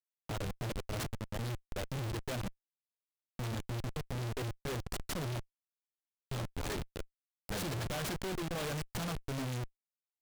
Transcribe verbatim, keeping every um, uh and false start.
Tuli joo, ja nyt sanottu, niin